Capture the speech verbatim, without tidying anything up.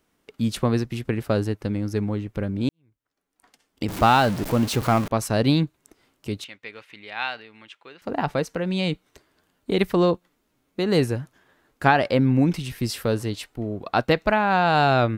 E tipo, uma vez eu pedi pra ele fazer também uns emojis pra mim. E pá, quando tinha o canal do Passarinho, que eu tinha pego afiliado e um monte de coisa, eu falei, ah, faz pra mim aí. E ele falou, beleza. Cara, é muito difícil de fazer, tipo, até pra...